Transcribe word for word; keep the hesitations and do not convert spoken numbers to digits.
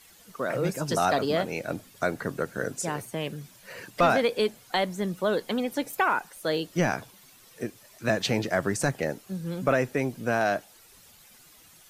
gross I make a to lot study of money it. On, on cryptocurrency. Yeah, same. But it, it ebbs and flows. I mean, it's like stocks. Like yeah, it, that change every second. Mm-hmm. But I think that